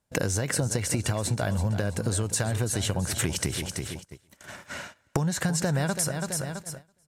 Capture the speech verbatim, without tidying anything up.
sechsundsechzigtausendeinhundert sozialversicherungspflichtig. Bundeskanzler Merz